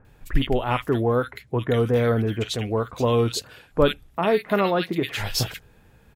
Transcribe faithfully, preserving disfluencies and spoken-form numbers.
people after work will go there and they're just in work clothes. But I kind of like to get dressed up.